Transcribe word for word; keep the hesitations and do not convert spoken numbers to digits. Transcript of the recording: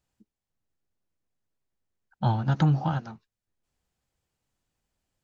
哦，那动画呢？